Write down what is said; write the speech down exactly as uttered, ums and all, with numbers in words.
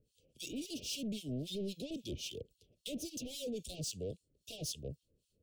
But you should be really good this year. It's entirely possible, possible,